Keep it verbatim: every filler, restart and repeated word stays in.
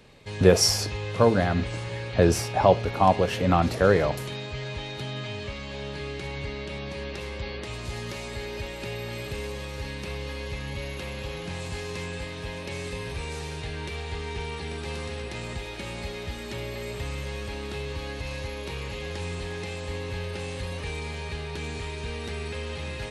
this program has helped accomplish in Ontario.